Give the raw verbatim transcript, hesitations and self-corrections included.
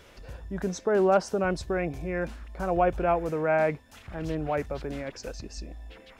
You can spray less than I'm spraying here, kind of wipe it out with a rag, and then wipe up any excess you see.